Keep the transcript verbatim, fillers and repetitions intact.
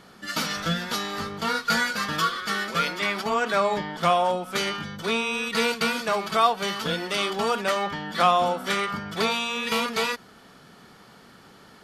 When there was no crawfish, we didn't eat no crawfish. When there was no crawfish, we